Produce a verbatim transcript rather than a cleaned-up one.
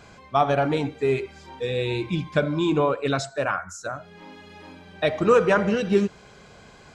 va veramente eh, il cammino e la speranza. Ecco, noi abbiamo bisogno di